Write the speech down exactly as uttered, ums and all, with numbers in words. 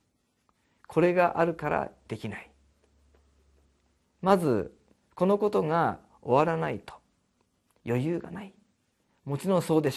これがあるからできない。まずこのことが終わらないと余裕がない。もちろんそうでし